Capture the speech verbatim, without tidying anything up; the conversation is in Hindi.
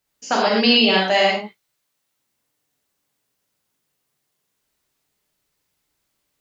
समझ में ही नहीं आता है।